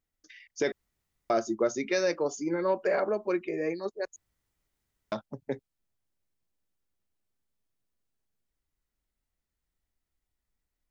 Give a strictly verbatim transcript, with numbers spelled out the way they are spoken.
Se básico, así que de cocina no te hablo porque de ahí no se hace.